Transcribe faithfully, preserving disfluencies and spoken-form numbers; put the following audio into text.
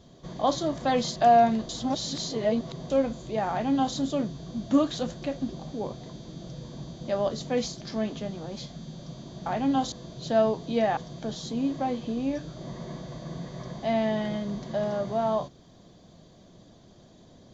Also, very um, small, sort of, yeah, I don't know, some sort of books of Captain Quark. Yeah, well, it's very strange, anyways. I don't know. So yeah, proceed right here, and uh, well.